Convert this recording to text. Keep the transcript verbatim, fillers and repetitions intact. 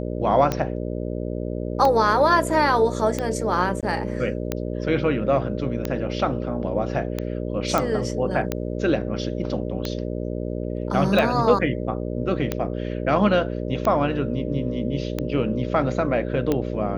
娃娃菜。哦，娃娃菜啊，我好喜欢吃娃娃菜。对，所以说有道很著名的菜叫上汤娃娃菜和上汤菠菜，这两个是一种东西。然后这两个你都可以放，哦、你都可以放。然后呢，你放完了就你你你你就你放个三百克豆腐啊，